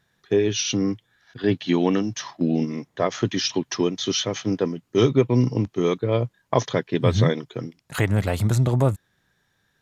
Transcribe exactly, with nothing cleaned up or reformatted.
europäischen Regionen tun, dafür die Strukturen zu schaffen, damit Bürgerinnen und Bürger Auftraggeber mhm. sein können. Reden wir gleich ein bisschen drüber.